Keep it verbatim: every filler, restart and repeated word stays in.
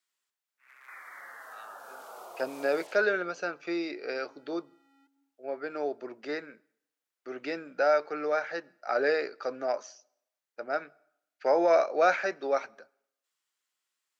كان بيتكلم إن مثلًا في آآ أخدود وما بينه برجين، برجين ده كل واحد عليه قناص، تمام، فهو واحد وواحدة.